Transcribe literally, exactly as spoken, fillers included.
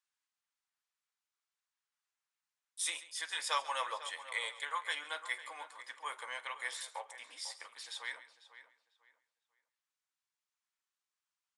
Sí, sí he utilizado alguna blockchain. Eh, creo que hay una que es como que un tipo de cambio, creo que es Optimis, creo que se has oído.